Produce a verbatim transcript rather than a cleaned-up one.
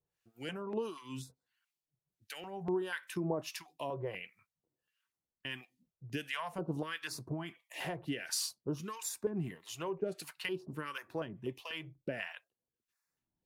win or lose, don't overreact too much to a game. And did the offensive line disappoint? Heck yes. There's no spin here. There's no justification for how they played. They played bad.